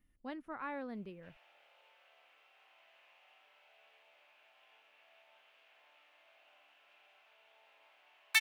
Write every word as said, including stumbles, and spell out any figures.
When for Ireland, dear?